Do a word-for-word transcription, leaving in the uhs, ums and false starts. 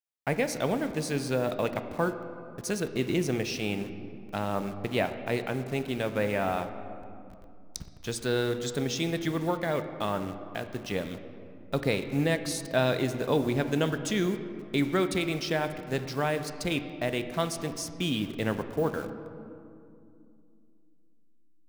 I guess, I wonder if this is uh, like a part, it says it is a machine, um, but yeah, I, I'm thinking of a, uh, just a, just a machine that you would work out on at the gym. Okay, next uh, is the, oh, we have the number two, a rotating shaft that drives tape at a constant speed in a recorder.